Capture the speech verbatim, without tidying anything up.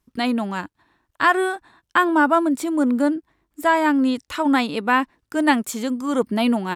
जोबनाय नङा आरो आं माबा मोनसे मोनगोन जाय आंनि थावनाय एबा गोनांथिजों गोरोबनाय नङा।